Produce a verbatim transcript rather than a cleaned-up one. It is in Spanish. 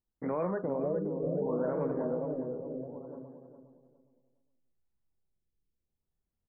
enorme que no la veía volver a volver.